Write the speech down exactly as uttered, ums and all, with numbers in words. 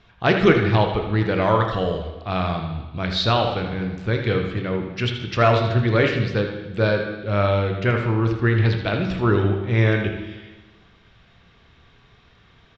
I couldn't help but read that article um, myself and, and think of, you know, just the trials and tribulations that, that uh, Jennifer Ruth Green has been through. And